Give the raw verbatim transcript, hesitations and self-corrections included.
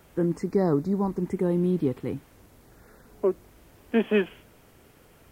them to go? Do you want them to go immediately? Well, this is